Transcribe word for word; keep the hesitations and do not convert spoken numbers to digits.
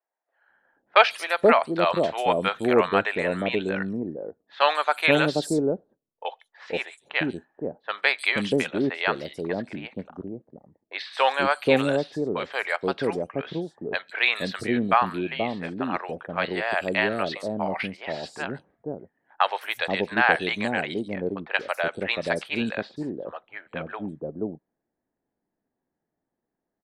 Först vill jag Först prata, vill jag prata om två böcker om Madeleine Miller, Miller. Sång av Achilles och Cirke, som bägge utspelar sig i antikens Grekland. I Sång av Achilles får vi följa Patroclus, en prins som blir bannlyst efter han råkar ha ihjäl en av sin fars gäster. Han får flytta till ett närliggande rike och träffa där prins Achilles som har gudablod.